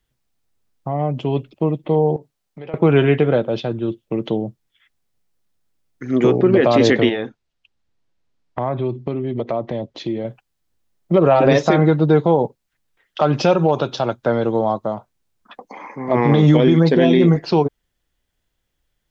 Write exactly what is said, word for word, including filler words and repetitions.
हाँ जोधपुर तो मेरा कोई रिलेटिव रहता है शायद जोधपुर, तो तो जोधपुर भी बता अच्छी रहे थे सिटी है। वो। हाँ जोधपुर भी बताते हैं अच्छी है। मतलब वैसे राजस्थान के तो देखो, कल्चर बहुत अच्छा लगता है मेरे को वहाँ का। अपने हाँ यूपी में क्या है कि कल्चरली। मिक्स हो गया।